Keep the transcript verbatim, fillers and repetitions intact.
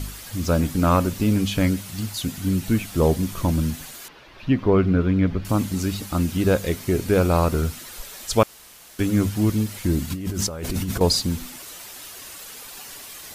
kann seine Gnade denen schenkt, die zu ihm durch Glauben kommen. Vier goldene Ringe befanden sich an jeder Ecke der Lade. Zwei Ringe wurden für jede Seite gegossen.